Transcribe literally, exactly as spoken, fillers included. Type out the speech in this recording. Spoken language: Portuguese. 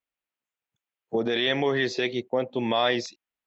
Poderíamos dizer que quanto mais